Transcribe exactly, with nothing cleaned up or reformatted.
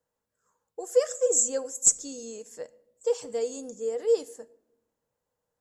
Ufiɣ tizya-w tettkeyyif, tiḥdayin di rrif.